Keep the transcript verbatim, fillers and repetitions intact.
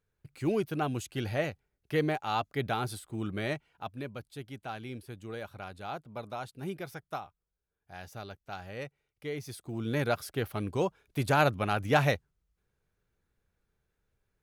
کیوں اتنا مشکل ہے کہ میں آپ کے ڈانس اسکول میں اپنے بچے کی تعلیم سے جڑے اخراجات برداشت نہیں کر سکتا؟ ایسا لگتا ہے کہ اس اسکول نے رقص کے فن کو تجارت بنا دیا ہے۔